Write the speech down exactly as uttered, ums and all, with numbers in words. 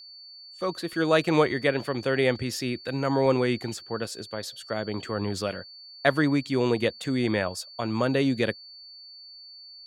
Folks, if you're liking what you're getting from thirty M P C, the number one way you can support us is by subscribing to our newsletter. Every week, you only get two emails. On Monday, you get a